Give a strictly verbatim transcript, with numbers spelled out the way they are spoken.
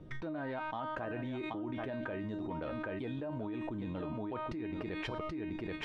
ദുഷ്ടനായ ആ കരടിയെ ഓടിക്കാൻ കഴിഞ്ഞതുകൊണ്ട് എല്ലാ മുയൽ കുഞ്ഞുങ്ങളും ഒറ്റയടിക്ക് രക്ഷ ഒറ്റയടിക്ക് രക്ഷ